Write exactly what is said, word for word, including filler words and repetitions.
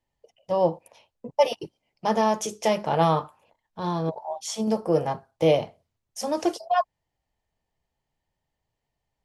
ど、やっぱりまだちっちゃいから、あの、しんどくなって、その時は